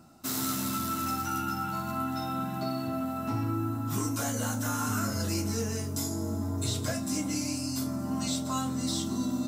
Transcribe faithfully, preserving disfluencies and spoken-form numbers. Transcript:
Bella da ridere, mi spettini, mi spalmi su.